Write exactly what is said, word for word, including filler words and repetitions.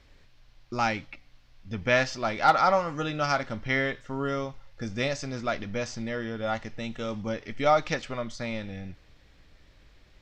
like the best. Like I, I don't really know how to compare it for real, because dancing is like the best scenario that I could think of. But if y'all catch what I'm saying, then